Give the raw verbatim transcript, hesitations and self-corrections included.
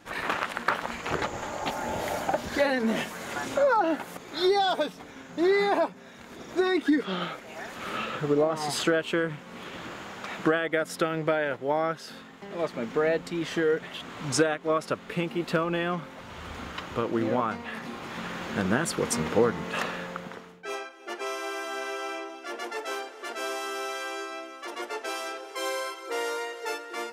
Get in there. Oh, yes! Yeah! Thank you! We lost a stretcher. Brad got stung by a wasp. I lost my Brad t-shirt. Zach lost a pinky toenail. But we yeah. won. And that's what's important.